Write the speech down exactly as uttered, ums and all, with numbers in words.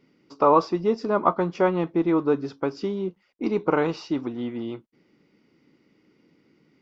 стала свидетелем окончания периода деспотии и репрессий в Ливии.